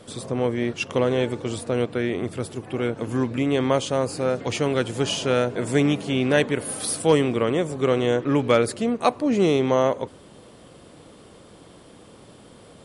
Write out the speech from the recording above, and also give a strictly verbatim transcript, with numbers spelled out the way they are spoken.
Systemowi szkolenia i wykorzystaniu tej infrastruktury w Lublinie ma szansę osiągać wyższe wyniki najpierw w swoim gronie, w gronie lubelskim, a później ma